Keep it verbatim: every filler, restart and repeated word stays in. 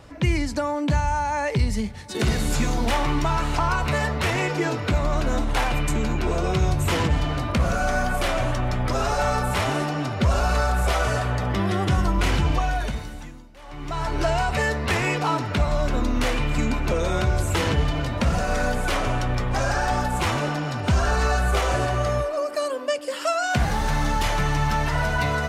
These don't die easy. So if you want my heart, then babe, you're gonna have to work for it. Work for it, work for it, work for it. I'm gonna make it work. If you want my love, then babe, I'm gonna make you hurt for it. Work for it, work for it, work for it. I'm gonna make you hurt.